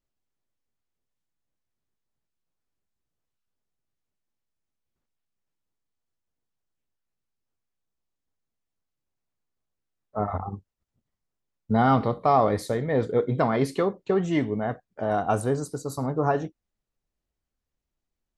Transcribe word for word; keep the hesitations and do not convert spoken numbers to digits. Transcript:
Aham. Não, total, é isso aí mesmo. Eu- então, é isso que eu, que eu digo, né? É, às vezes as pessoas são muito radicais.